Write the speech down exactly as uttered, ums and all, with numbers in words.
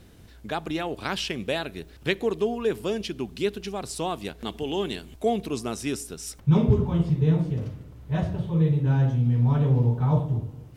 Gabriel Rauschenberg recordou o levante do gueto de Varsóvia, na Polônia, contra os nazistas. Não por coincidência, esta solenidade em memória ao Holocausto